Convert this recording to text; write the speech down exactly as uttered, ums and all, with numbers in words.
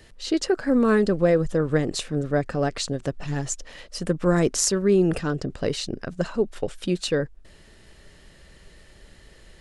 She took her mind away with a wrench from the recollection of the past to the bright, serene contemplation of the hopeful future.